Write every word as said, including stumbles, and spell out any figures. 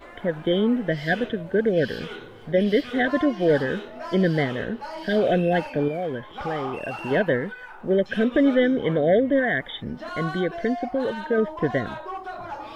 have gained the habit of good order, then this habit of order, in a manner how unlike the lawless play of the others, will accompany them in all their actions and be a principle of growth to them.